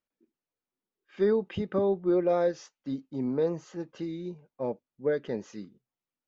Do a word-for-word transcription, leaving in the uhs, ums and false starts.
Few people realize the immensity of vacancy.